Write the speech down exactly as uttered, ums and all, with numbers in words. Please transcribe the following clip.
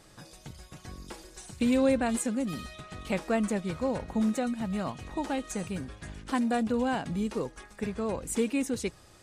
브이오에이 방송은 객관적이고 공정하며 포괄적인 한반도와 미국 그리고 세계 소식